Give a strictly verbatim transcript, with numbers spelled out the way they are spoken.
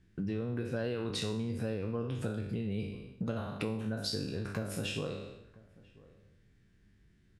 ديونج فايق وتشاوميني فايق برضه، فالاتنين ايه ممكن احطهم في نفس الكفة شوية.